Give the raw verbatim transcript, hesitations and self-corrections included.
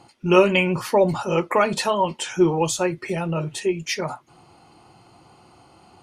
learning from her great-aunt who was a piano teacher.